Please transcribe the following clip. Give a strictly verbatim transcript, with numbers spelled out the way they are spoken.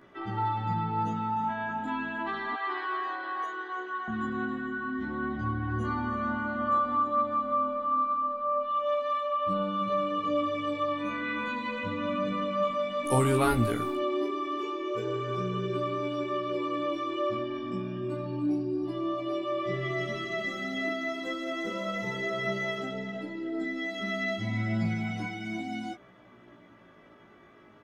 Oleander.